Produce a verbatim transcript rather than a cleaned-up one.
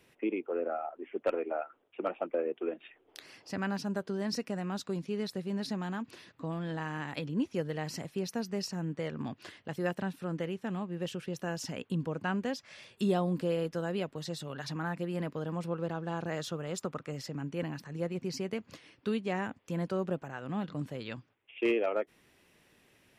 ir y poder a disfrutar de la Semana Santa de Tudense. Semana Santa Tudense que además coincide este fin de semana con la, el inicio de las fiestas de San Telmo. La ciudad transfronteriza, ¿no?, vive sus fiestas eh, importantes y aunque todavía, pues eso, la semana que viene podremos volver a hablar eh, sobre esto porque se mantienen hasta el día diecisiete, tú ya tiene todo preparado, ¿no?, el concello. Sí, la verdad